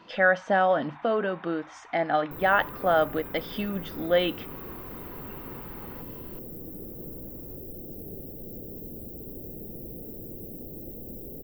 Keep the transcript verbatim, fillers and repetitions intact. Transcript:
carousel and photo booths and a yacht club with a huge lake.